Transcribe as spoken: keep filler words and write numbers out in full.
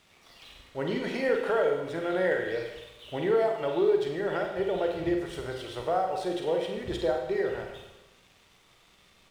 When you hear crows in an area, when you're out in the woods and you're hunting, it don't make any difference if it's a survival situation, you're just out deer hunting.